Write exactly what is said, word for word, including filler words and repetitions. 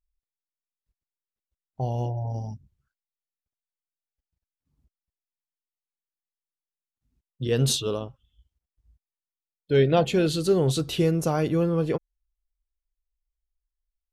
哦，延迟了。对，那确实是这种是天灾，因为什么？